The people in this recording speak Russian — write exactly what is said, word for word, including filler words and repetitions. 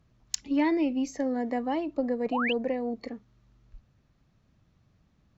Яна и Висала, давай поговорим. Доброе утро.